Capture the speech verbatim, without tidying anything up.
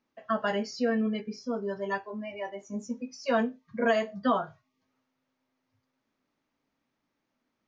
apareció en un episodio de la comedia de ciencia ficción Red Dwarf.